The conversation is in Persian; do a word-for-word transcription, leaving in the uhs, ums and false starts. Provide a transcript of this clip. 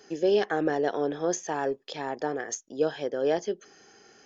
شیوهٔ عمل آنها سلب کردن است یا هدایت